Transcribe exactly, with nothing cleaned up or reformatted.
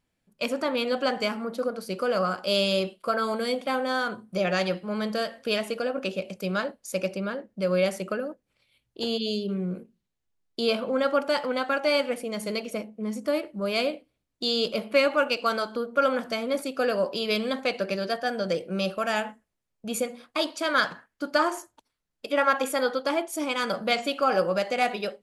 Eso también lo planteas mucho con tu psicólogo. Eh, cuando uno entra a una... De verdad, yo un momento fui a la psicóloga porque dije, estoy mal, sé que estoy mal, debo ir al psicólogo. Y, y es una, porta- una parte de resignación de que dices, necesito ir, voy a ir. Y es feo porque cuando tú por lo menos estás en el psicólogo y ven un aspecto que tú estás tratando de mejorar, dicen, ay, chama, tú estás dramatizando, tú estás exagerando, ve al psicólogo, ve a terapia. Y yo,